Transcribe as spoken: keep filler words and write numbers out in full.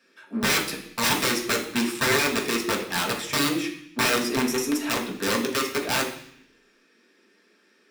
Wait on Facebook before the Facebook ad exchange was in existence, helped build the Facebook ad